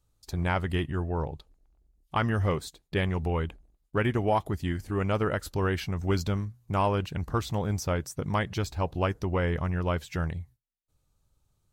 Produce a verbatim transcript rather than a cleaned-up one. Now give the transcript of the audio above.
to navigate your world. I'm your host, Daniel Boyd, ready to walk with you through another exploration of wisdom, knowledge, and personal insights that might just help light the way on your life's journey.